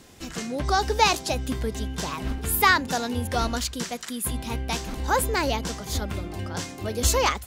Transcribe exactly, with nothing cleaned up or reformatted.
A mókák vercsettipotyikkel számtalan izgalmas képet készíthettek. Használjátok a sablonokat, vagy a saját